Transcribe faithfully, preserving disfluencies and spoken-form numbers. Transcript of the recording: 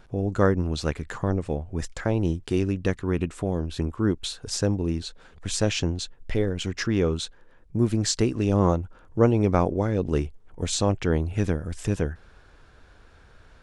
The whole garden was like a carnival, with tiny, gaily decorated forms in groups, assemblies, processions, pairs or trios, moving stately on, running about wildly, or sauntering hither or thither.